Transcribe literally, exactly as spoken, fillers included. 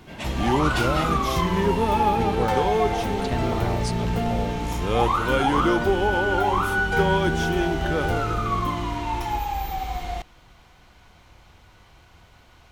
ten miles of the pole. За твою любовь, доченька.